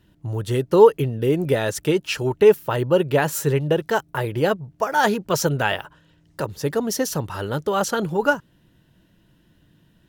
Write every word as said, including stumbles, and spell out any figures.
मुझे तो इंडेन गैस के छोटे फ़ाइबर गैस सिलेंडर का आइडिया बड़ा ही पसंद आया। कम से कम इसे संभालना तो आसान होगा।